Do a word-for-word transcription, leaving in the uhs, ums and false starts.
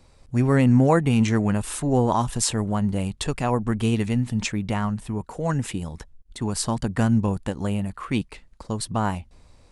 We were in more danger when a fool officer one day took our brigade of infantry down through a cornfield to assault a gunboat that lay in a creek close by.